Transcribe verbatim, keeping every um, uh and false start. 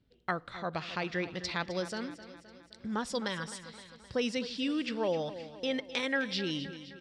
our carbohydrate metabolism. Muscle mass plays a huge role in energy